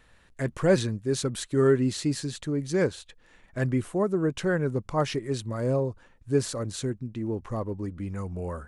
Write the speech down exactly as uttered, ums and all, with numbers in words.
At present this obscurity ceases to exist, and before the return of the Pasha Ismail this uncertainty will probably be no more.